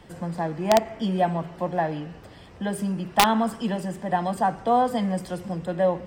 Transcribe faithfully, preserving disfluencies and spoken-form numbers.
responsabilidad y de amor por la vida. Los invitamos y los esperamos a todos en nuestros puntos de